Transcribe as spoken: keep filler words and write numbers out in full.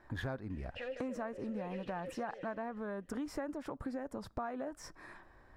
Zuid-India. In Zuid-India, inderdaad. Ja, nou, daar hebben we drie centers opgezet als pilot.